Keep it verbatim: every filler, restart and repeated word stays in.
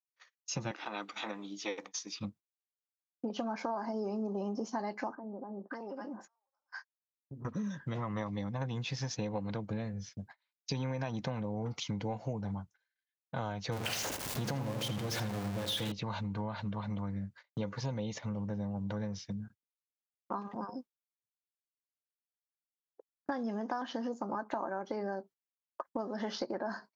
现在看来不太能理解的事情。你这么说，我还以为你邻居下来抓你了，你怕你了，你没有没有没有，那个邻居是谁我们都不认识，就因为那一栋楼挺多户的嘛，呃，就一栋楼挺多层楼的，所以就很多很多很多人，也不是每一层楼的人我们都认识的。嗯嗯。那你们当时是怎么找着这个裤子是谁的？